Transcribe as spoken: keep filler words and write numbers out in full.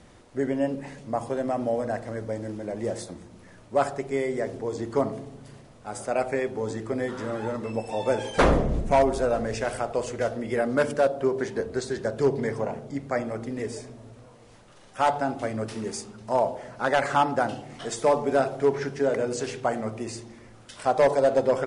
ببینین من خود من معاون حکم بین المللی هستم. وقتی که یک بازیکن از طرف بازیکن جنوب مقابل فاول زده میشه، خطا صورت میگیره، مفتد توپش دستش در توپ میخوره، این پینالتی نیست، قطعا پینالتی نیست. آه اگر همدن استاد بده توپ شد شده دستش پینالتی است، خطا کرده در داخل